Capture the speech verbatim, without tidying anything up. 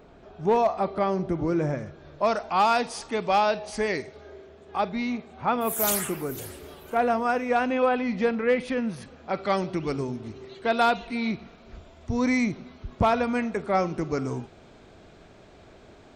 वो अकाउंटेबल है और आज के बाद से अभी हम अकाउंटेबल हैं। कल हमारी आने वाली जनरेशन्स अकाउंटेबल होंगी, कल आपकी पूरी पार्लियामेंट अकाउंटेबल होगी।